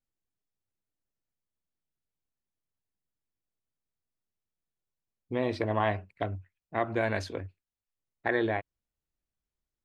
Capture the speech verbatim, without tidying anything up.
ماشي، انا معاك، كمل. هبدأ انا سؤال. هل اللاعب